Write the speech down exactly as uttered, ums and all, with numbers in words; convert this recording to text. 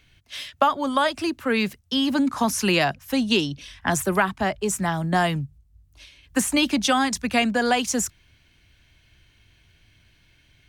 but will likely prove even costlier for Ye, as the rapper is now known. The sneaker giant became the latest